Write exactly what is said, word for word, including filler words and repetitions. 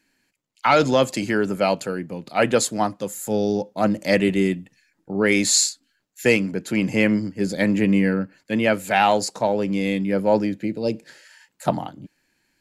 I would love to hear the Valtteri build. I just want the full unedited race thing between him, his engineer. Then you have Val's calling in. You have all these people. Like, come on.